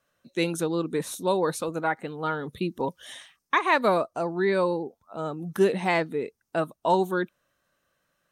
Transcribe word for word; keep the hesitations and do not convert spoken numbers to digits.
things a little bit slower so that I can learn people. I have a, a real um, good habit of over